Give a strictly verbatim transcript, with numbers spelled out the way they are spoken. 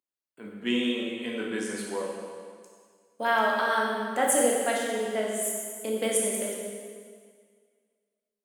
being in the business world? Wow, um, that's a good question because in business, there's